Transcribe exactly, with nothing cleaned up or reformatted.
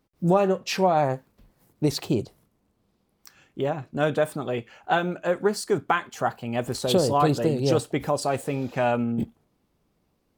why not try this kid? Yeah, no, definitely. Um, at risk of backtracking ever so Sorry, slightly, do, yeah. just because I think um,